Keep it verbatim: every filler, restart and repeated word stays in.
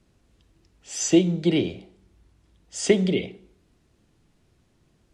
Sigrid, Sigrid.